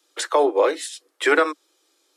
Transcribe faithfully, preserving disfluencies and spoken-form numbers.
Els cowboys juren